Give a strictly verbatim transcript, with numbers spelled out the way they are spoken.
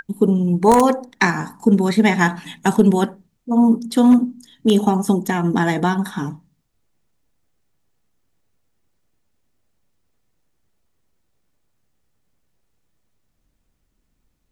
คุณโบ๊ทอ่าคุณโบ๊ทใช่ไหมคะอ่าคุณโบ๊ทช่วงช่วงมีความทรงจำอะไรบ้างคะ